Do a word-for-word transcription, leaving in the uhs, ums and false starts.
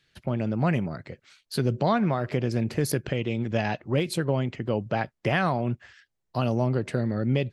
point on the money market. So the bond market is anticipating that rates are going to go back down on a longer term or a mid